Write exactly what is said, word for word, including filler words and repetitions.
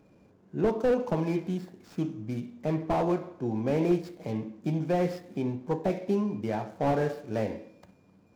Local communities should be empowered to manage and invest in protecting their forest land.